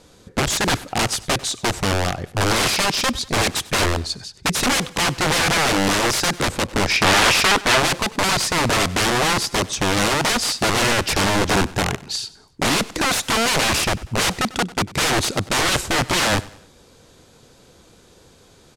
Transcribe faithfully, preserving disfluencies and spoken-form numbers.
positive aspects of our life, relationships and experiences. It's about cultivating a mindset of appreciation and recognizing the abundance that surrounds us even in challenging times. When it comes to leadership, gratitude becomes a powerful tool